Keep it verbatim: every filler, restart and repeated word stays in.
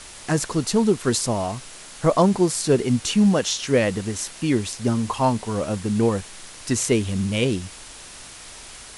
As Clotilda foresaw, her uncle stood in too much dread of this fierce young conqueror of the north to say him nay.